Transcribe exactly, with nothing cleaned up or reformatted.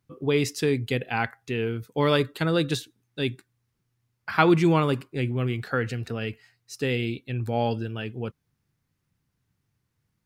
ways to get active, or like kind of like just like how would you want to like like want to encourage him to like stay involved in like what